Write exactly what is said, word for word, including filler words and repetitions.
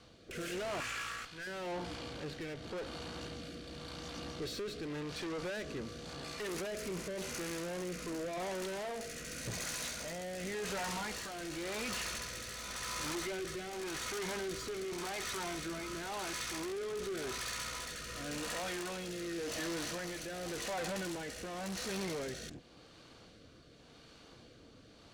Turn it off. Now it's going to put the system into a vacuum. The vacuum pump's been running for a while now. And here's our micron gauge. And we got it down to three hundred seventy microns right now. That's really good. And all you really need to do is bring it down to five hundred microns anyway.